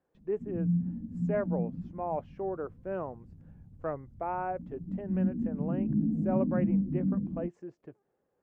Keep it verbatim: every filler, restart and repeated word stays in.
This is several small, shorter films from five to ten minutes in length, celebrating different places to